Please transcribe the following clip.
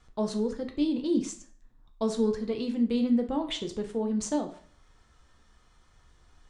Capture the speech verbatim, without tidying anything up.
Oswald had been east. Oswald had even been in the Berkshires before himself.